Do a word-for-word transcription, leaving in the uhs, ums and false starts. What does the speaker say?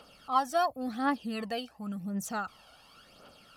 अझ उहाँ हिँड्दै हुनुहुन्छ।